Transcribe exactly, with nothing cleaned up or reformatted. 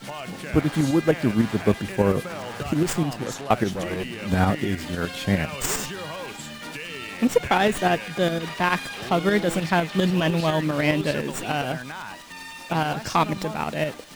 But if you would like to read the book before listening to us talk about it, now is your chance. I'm surprised that the back cover doesn't have Lin-Manuel Miranda's uh, uh, comment about it.